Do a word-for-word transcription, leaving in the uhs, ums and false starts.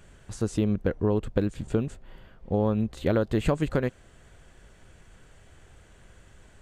Was ist das hier mit Road to Battlefield fünf? Und ja, Leute, ich hoffe, ich konnte euch